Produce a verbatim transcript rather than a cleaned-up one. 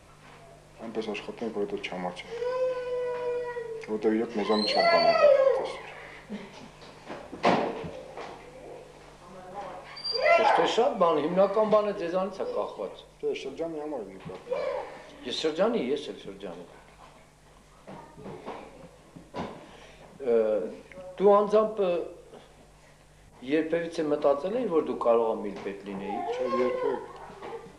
Այնպես աշխատենք, որ հետո չհամարչենք, որտեղ իրոք մեզանից շատ բան է Թե շատ բան, հիմնական բանը ձեզանից է կախված։ Դե շրջանի համար եմ նկատում։ Ես շրջանի, ես էլ շրջանի։ Դու անձամբ երբևիցե մտածել էիր, որ դու կարող ես միլպետ լինեիր։ Չէ, երբեք։